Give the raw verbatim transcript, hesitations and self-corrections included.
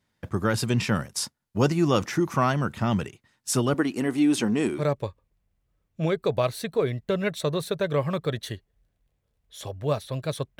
Progressive Insurance. Whether you love true crime or comedy, celebrity interviews or news. ଖରାପ ମୁଁ ଏକ ବାର୍ଷିକ internet ସଦସ୍ୟତା ଗ୍ରହଣ କରିଛି। ସବୁ ଆଶଙ୍କା ସତ୍ତ୍ୱେ